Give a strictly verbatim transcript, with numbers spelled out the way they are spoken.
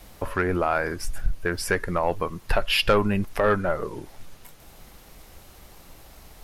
released their second album, Touchstone Inferno.